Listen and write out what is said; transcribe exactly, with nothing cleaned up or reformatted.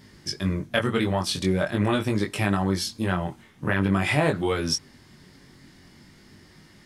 And everybody wants to do that. And one of the things that Ken always, you know, rammed in my head was